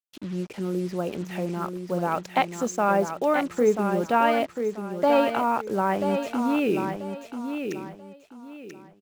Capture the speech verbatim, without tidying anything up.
you can lose weight and tone up without exercise or improving your diet, they are lying to you.